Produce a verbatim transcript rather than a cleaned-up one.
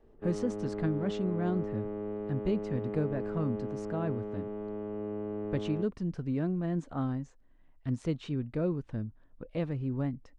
Her sisters came rushing round her and begged her to go back home to the sky with them. But she looked into the young man's eyes and said she would go with him wherever he went.